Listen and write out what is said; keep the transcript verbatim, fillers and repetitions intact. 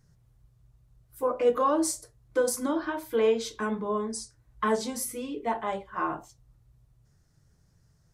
For a ghost does not have flesh and bones, as you see that I have.